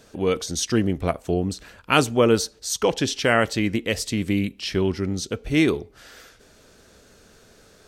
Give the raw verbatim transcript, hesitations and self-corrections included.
works and streaming platforms, as well as Scottish charity the S T V Children's Appeal.